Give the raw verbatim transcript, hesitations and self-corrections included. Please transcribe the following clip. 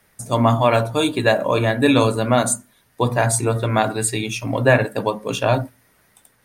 تا مهارت‌هایی که در آینده لازم است با تحصیلات مدرسه شما در ارتباط باشد؟